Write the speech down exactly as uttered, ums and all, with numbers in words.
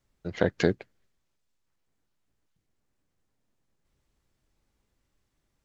infected